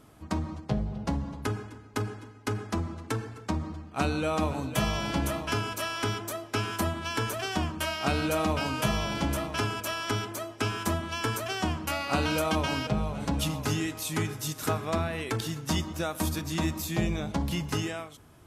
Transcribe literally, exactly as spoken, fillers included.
Alors on Alors on Alors on qui dit études dit travail, qui dit taf te dit les thunes, qui dit argent.